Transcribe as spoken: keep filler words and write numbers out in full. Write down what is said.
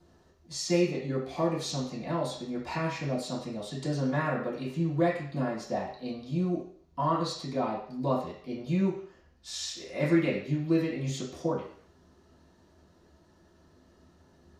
say that you're part of something else, but you're passionate about something else. It doesn't matter. But if you recognize that and you, honest to God, love it, and you, every day, you live it and you support it,